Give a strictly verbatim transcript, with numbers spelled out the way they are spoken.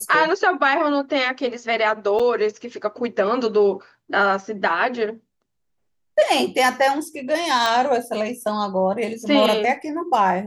Ah, no seu bairro não tem aqueles vereadores que ficam cuidando do, da cidade? Tem, tem até uns que ganharam essa eleição agora, e eles moram até Sim. aqui no bairro.